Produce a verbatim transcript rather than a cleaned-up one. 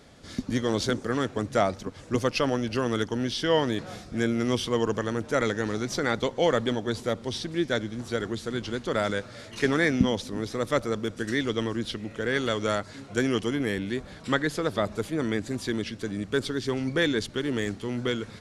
Dicono sempre noi e quant'altro, lo facciamo ogni giorno nelle commissioni, nel, nel nostro lavoro parlamentare alla Camera del Senato. Ora abbiamo questa possibilità di utilizzare questa legge elettorale che non è nostra, non è stata fatta da Beppe Grillo, da Maurizio Buccarella o da Danilo Torinelli, ma che è stata fatta finalmente insieme ai cittadini. Penso che sia un bel esperimento, un bel